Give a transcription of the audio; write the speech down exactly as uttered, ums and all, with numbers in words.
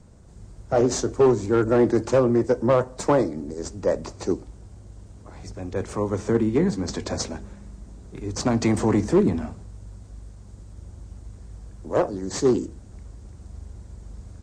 I suppose you're going to tell me that Mark Twain is dead, too. He's been dead for over thirty years, Mister Tesla. It's nineteen forty-three, you know. Well, you see,